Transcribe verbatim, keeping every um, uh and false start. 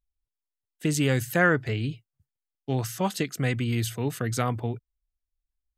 Physiotherapy. Orthotics may be useful, for example,